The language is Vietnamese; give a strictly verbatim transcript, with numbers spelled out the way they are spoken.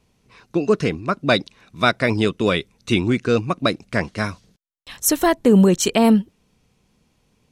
cũng có thể mắc bệnh và càng nhiều tuổi thì nguy cơ mắc bệnh càng cao. Xuất phát từ mười chị em